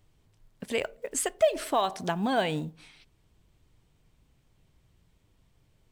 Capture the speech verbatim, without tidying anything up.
Eu falei, você tem foto da mãe?